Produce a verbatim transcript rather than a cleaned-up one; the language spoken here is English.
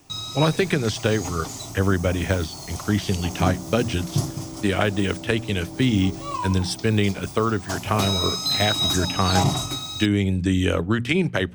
Well, I think in the state where everybody has increasingly tight budgets, the idea of taking a fee and then spending a third of your time or half of your time doing the uh, routine paperwork